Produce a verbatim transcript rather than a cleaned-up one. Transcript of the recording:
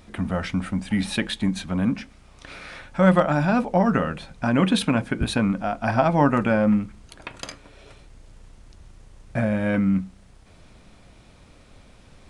conversion from three sixteenths of an inch. However, I have ordered, I noticed when I put this in, I have ordered um, um,